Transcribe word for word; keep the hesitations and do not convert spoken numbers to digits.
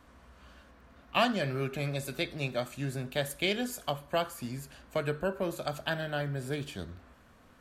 Onion routing is a technique of using cascades of proxies for the purpose of anonymization.